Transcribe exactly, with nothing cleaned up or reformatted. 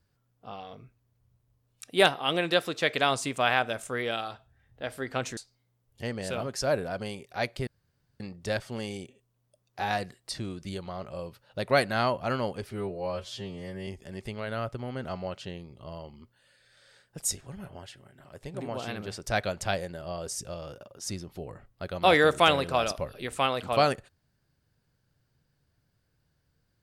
Um, yeah, I'm gonna definitely check it out and see if I have that free uh that free country. Hey man, so. I'm excited. I mean, I can definitely add to the amount of like right now. I don't know if you're watching any anything right now at the moment. I'm watching. Um, let's see, what am I watching right now? I think I'm watching anime? just Attack on Titan, uh, uh, season four. Like I'm. Oh, you're finally caught up. Part. You're finally caught finally, up.